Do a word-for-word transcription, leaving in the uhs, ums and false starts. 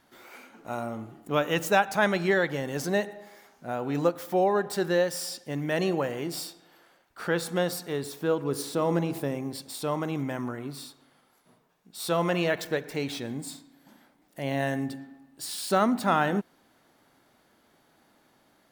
Um, well, it's that time of year again, isn't it? Uh, we look forward to this in many ways. Christmas is filled with so many things, so many memories, so many expectations, and sometimes